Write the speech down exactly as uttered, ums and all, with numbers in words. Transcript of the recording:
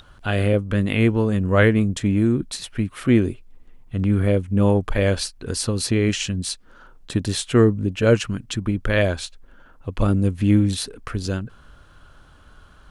I have been able in writing to you to speak freely, and you have no past associations to disturb the judgment to be passed upon the views presented.